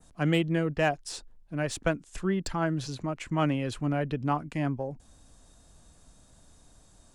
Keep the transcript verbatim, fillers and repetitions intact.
I made no debts, and I spent three times as much money as when I did not gamble.